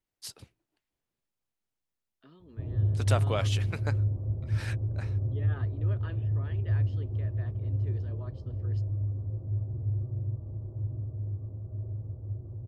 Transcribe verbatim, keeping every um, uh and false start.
Oh man, it's a tough um, question. Yeah, you know what? I'm trying to actually get back into is I watched the first